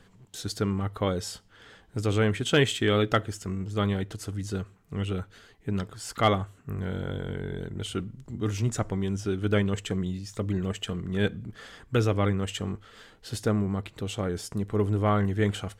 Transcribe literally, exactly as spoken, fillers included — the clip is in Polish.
system macOS zdarzają się częściej, ale i tak jestem zdania i to, co widzę, że jednak skala, yy, znaczy różnica pomiędzy wydajnością i stabilnością, nie, bezawaryjnością systemu Macintosha jest nieporównywalnie większa w,